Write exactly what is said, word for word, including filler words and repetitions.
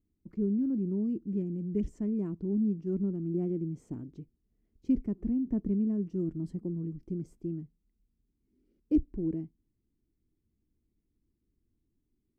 che ognuno di noi viene bersagliato ogni giorno da migliaia di messaggi, circa trentatremila al giorno secondo le ultime stime. Eppure,